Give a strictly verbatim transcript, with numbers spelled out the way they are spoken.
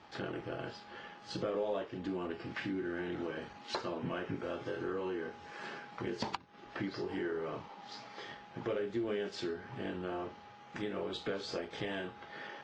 kind of guys. It's about all I can do on a computer anyway. I was telling Mike about that earlier. We had some people here, uh, but I do answer, and uh, you know, as best I can.